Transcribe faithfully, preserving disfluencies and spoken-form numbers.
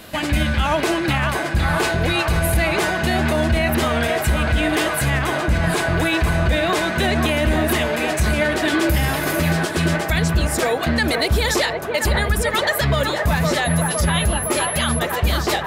Dominican chef, itinerants around the Cambodia crash chef. It's a Chinese takeout, Mexican chef,